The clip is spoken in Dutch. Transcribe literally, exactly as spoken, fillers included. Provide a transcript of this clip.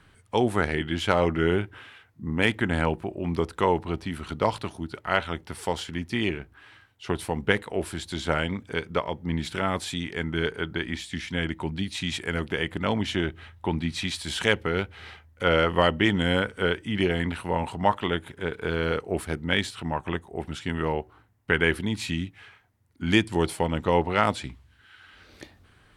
overheden zouden mee kunnen helpen om dat coöperatieve gedachtegoed eigenlijk te faciliteren. Een soort van back-office te zijn, de administratie en de, de institutionele condities en ook de economische condities te scheppen, Uh, waarbinnen uh, iedereen gewoon gemakkelijk, uh, uh, of het meest gemakkelijk, of misschien wel per definitie, lid wordt van een coöperatie.